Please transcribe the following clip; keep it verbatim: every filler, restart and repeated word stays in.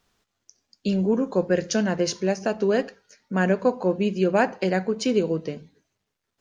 Inguruko pertsona desplazatuek Marokoko bideo bat erakutsi digute.